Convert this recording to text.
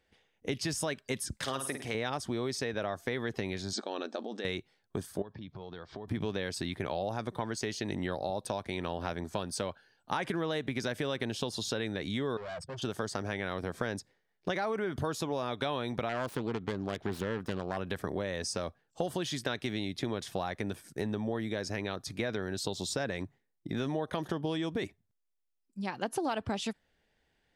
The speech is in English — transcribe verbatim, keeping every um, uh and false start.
It's just like, it's constant chaos. We always say that our favorite thing is just to go on a double date with four people. There are four people there, so you can all have a conversation and you're all talking and all having fun. So I can relate, because I feel like in a social setting that you were, especially the first time hanging out with our friends, like I would have been personable and outgoing, but I also would have been like reserved in a lot of different ways. So hopefully she's not giving you too much flack. And the, and the more you guys hang out together in a social setting, the more comfortable you'll be. Yeah, that's a lot of pressure.